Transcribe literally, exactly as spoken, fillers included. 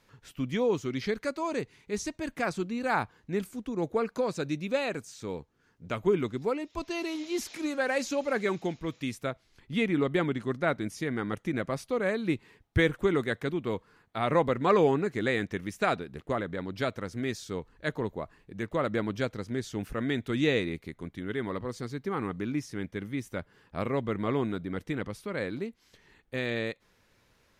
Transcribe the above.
studioso, ricercatore, e se per caso dirà nel futuro qualcosa di diverso da quello che vuole il potere, gli scriverai sopra che è un complottista. Ieri lo abbiamo ricordato insieme a Martina Pastorelli per quello che è accaduto a Robert Malone, che lei ha intervistato e del quale abbiamo già trasmesso, eccolo qua, e del quale abbiamo già trasmesso un frammento ieri e che continueremo la prossima settimana, una bellissima intervista a Robert Malone di Martina Pastorelli. Eh,